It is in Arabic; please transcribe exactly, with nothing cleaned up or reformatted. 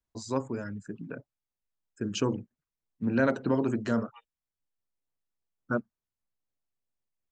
موظفه يعني في ال- في الشغل، من اللي انا كنت باخده في الجامعه.